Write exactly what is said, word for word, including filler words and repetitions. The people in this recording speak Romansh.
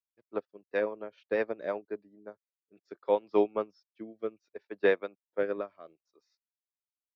Ed la funtauna stevan aunc adina enzacons umens giuvens e fagevan perlahanzas.